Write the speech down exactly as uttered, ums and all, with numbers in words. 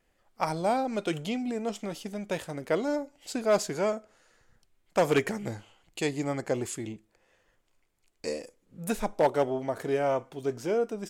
Αλλά με τον Gimli, ενώ στην αρχή δεν τα είχαν καλά, σιγά σιγά τα βρήκανε και γίνανε καλοί φίλοι. Ε, δεν θα πω κάπου μακριά που δεν ξέρετε,